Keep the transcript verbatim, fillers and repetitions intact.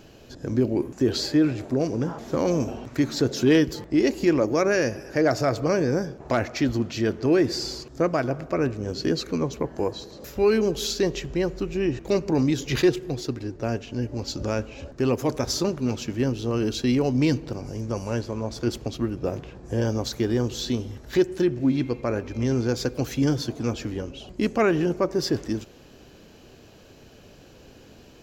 É o meu terceiro diploma, né? Então, fico satisfeito. E aquilo, agora é arregaçar as mangas, né? A partir do dia dois, trabalhar para Pará de Minas. Esse que é o nosso propósito. Foi um sentimento de compromisso, de responsabilidade, né, com a cidade. Pela votação que nós tivemos, isso aí aumenta ainda mais a nossa responsabilidade. É, nós queremos, sim, retribuir para Pará de Minas essa confiança que nós tivemos. E Pará de Minas pode ter certeza.